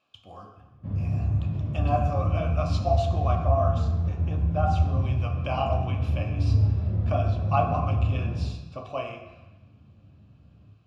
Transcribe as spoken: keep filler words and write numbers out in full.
sport. And, and at a, a small school like ours, it, it, that's really the battle we face, because I want my kids to play